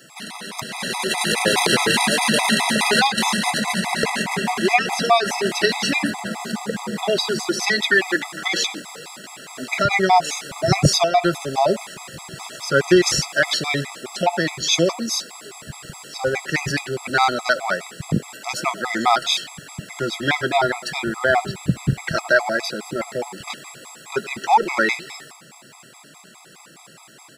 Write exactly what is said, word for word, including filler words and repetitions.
The X-Box rotation pushes the center into compression and cutting off one side of the log. So this actually, the top end shortens, so that keys into a banana that way. That's not very much, because remember now I'm going to turn it around and cut that way, so it's no problem. But importantly,